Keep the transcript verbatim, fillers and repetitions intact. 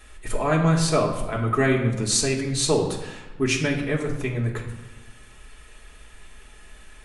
If I myself am a grain of the saving salt, which make everything in the